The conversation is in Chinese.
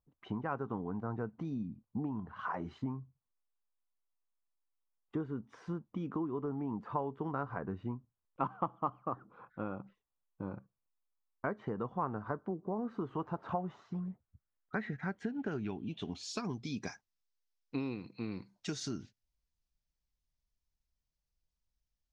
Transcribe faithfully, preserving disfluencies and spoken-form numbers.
评价这种文章叫地命海星，就是吃地沟油的命操中南海的心。嗯嗯，而且的话呢，还不光是说他操心，而且他真的有一种上帝感。嗯嗯，就是